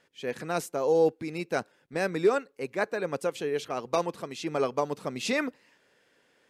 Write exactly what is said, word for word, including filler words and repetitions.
שהכנסת או פינית מאה מיליון, הגעת למצב שיש לך ארבע מאות וחמישים על ארבע מאות וחמישים,